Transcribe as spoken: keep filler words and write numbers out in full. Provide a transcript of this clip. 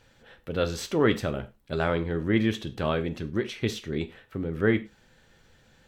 but as a storyteller, allowing her readers to dive into rich history from a very